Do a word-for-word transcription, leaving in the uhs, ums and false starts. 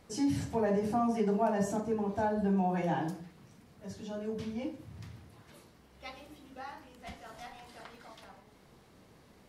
Pour la défense des droits à la santé mentale de Montréal. Est-ce que j'en ai oublié? Karine Philibert, les infirmières et infirmiers comptables.